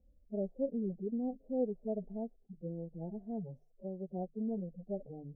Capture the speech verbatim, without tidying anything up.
but I certainly did not care to set a passenger without a harness or without the money to get one.